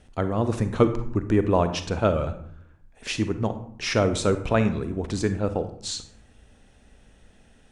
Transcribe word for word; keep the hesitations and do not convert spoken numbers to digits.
I rather think Hope would be obliged to her if she would not show so plainly what is in her thoughts.